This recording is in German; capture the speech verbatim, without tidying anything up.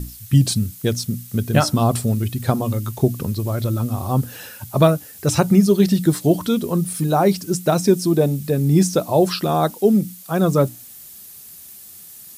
bieten, jetzt mit dem ja. Smartphone durch die Kamera geguckt und so weiter, langer Arm. Aber das hat nie so richtig gefruchtet und vielleicht ist das jetzt so der, der nächste Aufschlag, um einerseits